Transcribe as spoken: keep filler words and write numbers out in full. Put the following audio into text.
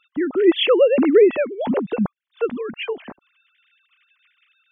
Your grace shall let any raise have one of them, said Lord Chiltern.